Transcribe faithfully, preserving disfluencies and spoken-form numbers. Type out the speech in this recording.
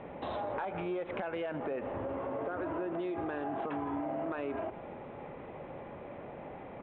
Aguillas Calientes. That was the nude man from Maeve.